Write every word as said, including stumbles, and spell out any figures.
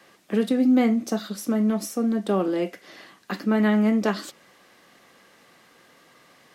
Rydw i'n mynd achos mae'n noson Nadolig ac mae'n angen dall